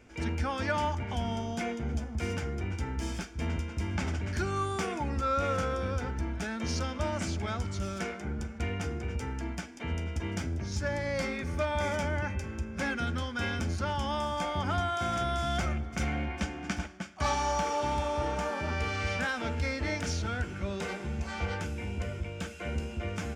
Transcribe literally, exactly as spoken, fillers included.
to call your own. Cooler than summer swelter, safer than a no man's zone. Oh, navigating circles